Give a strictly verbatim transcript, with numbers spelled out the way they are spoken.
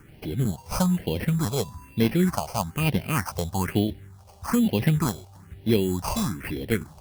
节目《生活深度论》每周一早上八点二十分播出。生活深度，有趣绝对。